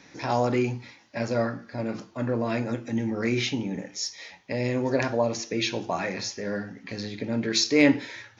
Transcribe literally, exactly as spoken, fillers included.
municipality as our kind of underlying enumeration units. And we're going to have a lot of spatial bias there, because as you can understand,